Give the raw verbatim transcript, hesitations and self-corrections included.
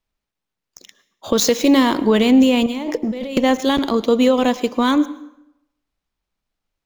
Josefina Guerendiainek bere idazlan autobiografikoan